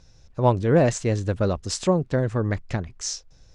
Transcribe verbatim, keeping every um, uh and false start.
Among the rest, he has developed a strong turn for mechanics.